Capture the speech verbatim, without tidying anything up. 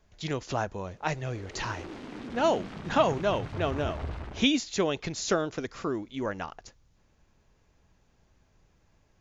You know, Flyboy, I know your type. No, no, no, no, no. He's showing concern for the crew. You are not.